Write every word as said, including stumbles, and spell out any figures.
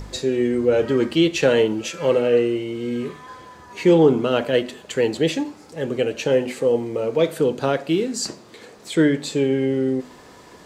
To uh, do a gear change on a Hewland Mark eight transmission, and we're going to change from uh, Wakefield Park gears through to